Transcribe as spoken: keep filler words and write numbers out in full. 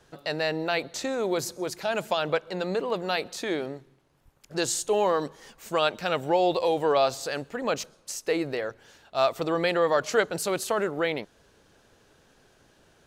And then night two was, was kind of fine, but in the middle of night two, this storm front kind of rolled over us and pretty much stayed there uh, for the remainder of our trip, and so it started raining.